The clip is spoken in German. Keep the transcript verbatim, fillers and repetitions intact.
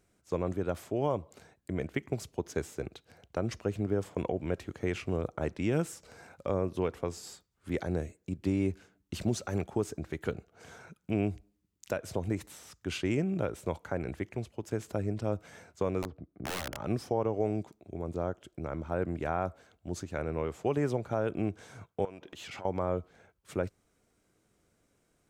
sondern wir davor im Entwicklungsprozess sind, dann sprechen wir von Open Educational Ideas, äh, so etwas wie eine Idee, ich muss einen Kurs entwickeln. Da ist noch nichts geschehen, da ist noch kein Entwicklungsprozess dahinter, sondern es ist mehr eine Anforderung, wo man sagt, in einem halben Jahr muss ich eine neue Vorlesung halten und ich schaue mal, vielleicht